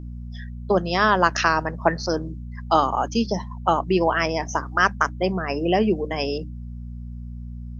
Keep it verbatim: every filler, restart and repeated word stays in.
ตัวเนี้ยราคามันคอนเซิร์นเอ่อที่จะเอ่อ บี โอ ไอ อ่ะสามารถตัดได้ไหมแล้วอยู่ใน